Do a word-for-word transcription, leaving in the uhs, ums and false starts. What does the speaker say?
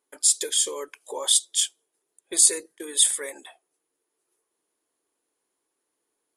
"What's the sword cost?" he said to his friend.